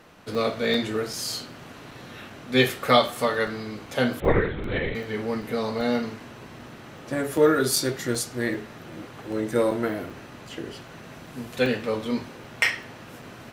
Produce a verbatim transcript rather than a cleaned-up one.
It's not dangerous. They've caught fucking ten footers and they, they wouldn't kill a man. Ten footers, citrus, they wouldn't kill a man. Cheers. Thank you, Belgium.